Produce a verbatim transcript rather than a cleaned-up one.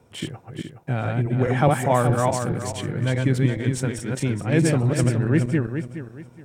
you, uh, you know, how far Austin is to you, and that gives me a good sense of the team. I had someone come in and